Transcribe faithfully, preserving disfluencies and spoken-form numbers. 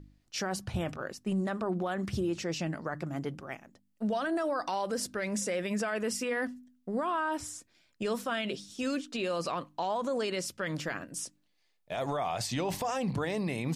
Trust Pampers, the number one pediatrician recommended brand. Want to know where all the spring savings are this year? Ross. You'll find huge deals on all the latest spring trends. At Ross, you'll find brand names